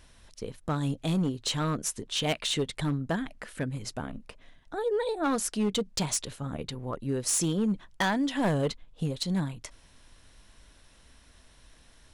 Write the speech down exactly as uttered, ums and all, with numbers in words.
But if by any chance the cheque should come back from his bank, I may ask you to testify to what you have seen and heard here tonight.